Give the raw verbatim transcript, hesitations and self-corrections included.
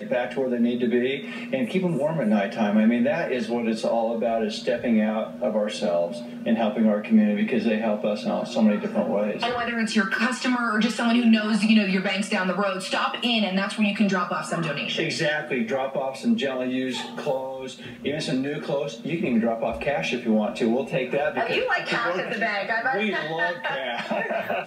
back to where they need to be and keep them warm at nighttime. I mean, that is what it's all about, is stepping out of ourselves and helping our community, because they help us in so many different ways. And whether it's your customer or just someone who knows, you know, your bank's down the road, stop in, and that's where you can drop off some donations. Exactly. Drop off some gently used clothes, even some new clothes. You can even drop off cash if you want to. We'll take that. Because oh, you like cash at the bank. I we love cash.